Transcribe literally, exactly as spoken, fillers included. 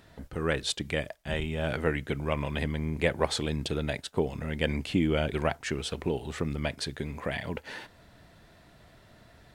Perez to get a, uh, a very good run on him and get Russell into the next corner. Again, cue uh, rapturous applause from the Mexican crowd.